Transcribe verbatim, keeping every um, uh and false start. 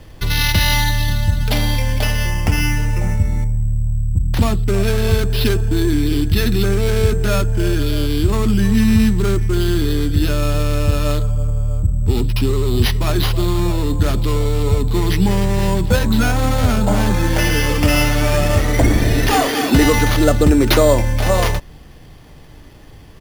Ματέψετε και γλέντατε όλοι βρε παιδιά. Όποιος πάει στον κάτω κόσμο δεν ξαναγυρνά. Λίγο πιο ψηλά από τον ημιτό.